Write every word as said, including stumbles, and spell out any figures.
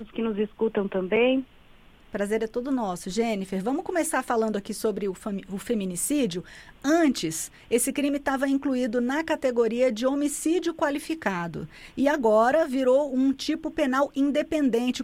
que nos escutam também. Prazer é todo nosso. Jennifer, vamos começar falando aqui sobre o, fam- o feminicídio. Antes, esse crime estava incluído na categoria de homicídio qualificado e agora virou um tipo penal independente.